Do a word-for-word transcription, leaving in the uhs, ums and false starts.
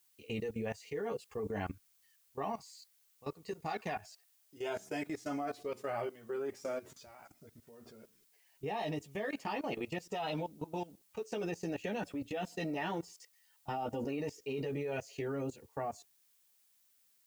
A W S Heroes program. Ross, welcome to the podcast. Yes, thank you so much both for having me. Really excited to chat. Looking forward to it. Yeah, and it's very timely. We just, uh, and we'll, we'll put some of this in the show notes. We just announced uh, the latest A W S Heroes across